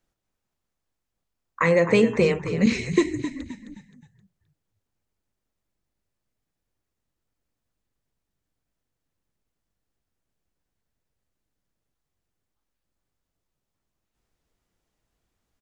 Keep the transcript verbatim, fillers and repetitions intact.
Ainda tem tempo, né?